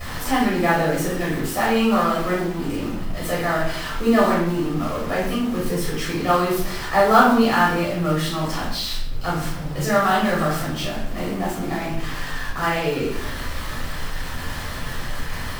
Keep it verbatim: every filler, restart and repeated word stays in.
time together, is it in a group setting or like we're meeting? It's like our, we know our meeting mode. But I think with this retreat, it always, I love when we add the emotional touch of, it's a reminder of our friendship. I think that's something I, I,